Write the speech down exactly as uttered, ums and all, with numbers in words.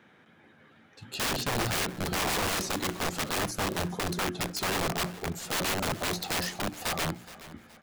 Die Kirchen halten regelmäßige Konferenzen und Konsultationen ab und fördern den Austausch von Pfarrern.